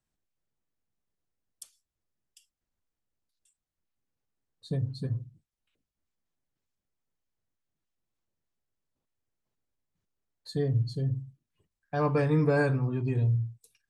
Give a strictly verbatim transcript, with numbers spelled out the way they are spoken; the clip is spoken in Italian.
Sì, sì. Sì, sì. Eh vabbè, in inverno, voglio dire.